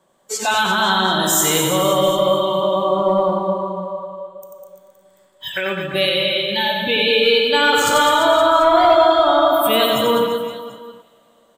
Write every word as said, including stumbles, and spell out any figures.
कहाँ से हो हुब्बे नबी न खौफ खुद